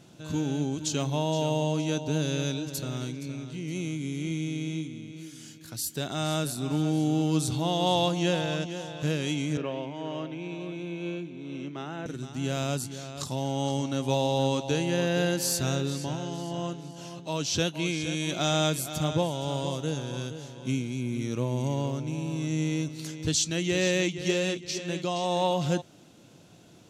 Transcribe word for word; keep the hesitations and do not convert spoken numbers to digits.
کوچه های دلتنگی، خسته از روزهای حیرانی، مردی از خانواده سلمان، عاشقی از تبار ایرانی، تشنه یک نگاه